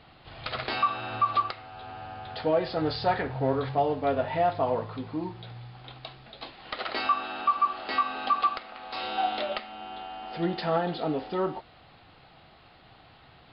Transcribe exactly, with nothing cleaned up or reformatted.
Twice on the second quarter, followed by the half-hour cuckoo. Three times on the third quarter.